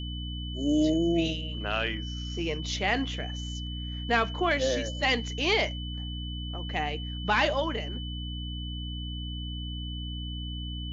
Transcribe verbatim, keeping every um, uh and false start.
Ooh, to be nice. the Enchantress. Now, of course, yeah. she's sent in, okay, by Odin